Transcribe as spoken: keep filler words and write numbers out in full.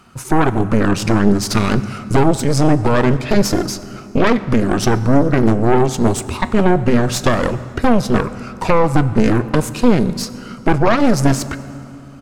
affordable beers during this time, those easily bought in cases. Light beers are brewed in the world's most popular beer style, Pilsner, called the beer of kings. But why is this